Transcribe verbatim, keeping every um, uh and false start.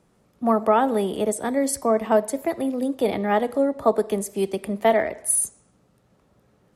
More broadly, it has underscored how differently Lincoln and radical Republicans viewed the Confederates.